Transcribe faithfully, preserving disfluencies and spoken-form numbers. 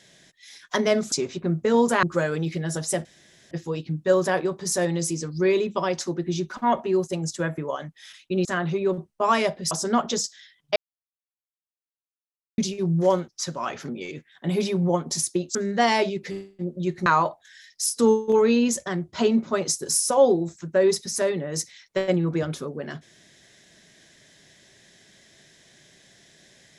And then if you can build out, grow, and you can, as I've said before, you can build out your personas. These are really vital because you can't be all things to everyone. You need to understand who your buyer persona, so not just who do you want to buy from you and who do you want to speak. From there, you can you can out stories and pain points that solve for those personas, then you'll be onto a winner.